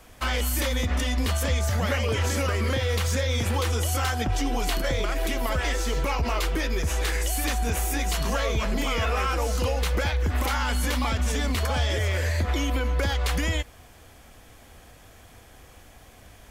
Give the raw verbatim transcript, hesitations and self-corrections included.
I said it didn't taste right. Remember, Jumpman J's was a sign that you was paid. Get my issue about my business since the sixth grade. Me and Lotto go back, fives in my gym class. Even back then.